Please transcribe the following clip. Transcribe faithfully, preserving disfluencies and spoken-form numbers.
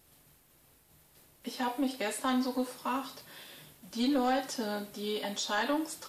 Ich habe mich gestern so gefragt, die Leute, die Entscheidungsträger